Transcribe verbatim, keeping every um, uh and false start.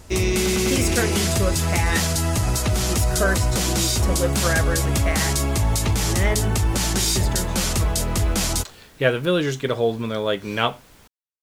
He's turned into a cat. He's cursed to be to live forever as a cat. And then his sisters will come. Yeah, the villagers get a hold of him and they're like, nope,